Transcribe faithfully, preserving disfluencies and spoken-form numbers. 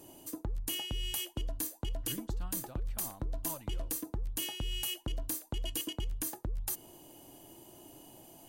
Dreamstime dot com audio.